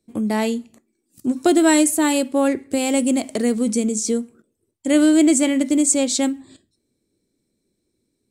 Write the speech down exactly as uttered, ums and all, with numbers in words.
ഉണ്ടായി. മുപ്പത് വയസ്സായപ്പോൾ പേലഗിന് റവു ജനിച്ചു. റവുവിൻ്റെ ജനനത്തിന് ശേഷം